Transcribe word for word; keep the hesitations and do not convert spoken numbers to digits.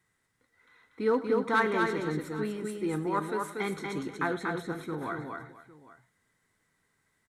The opening dilated and squeezed the amorphous entity out onto the floor.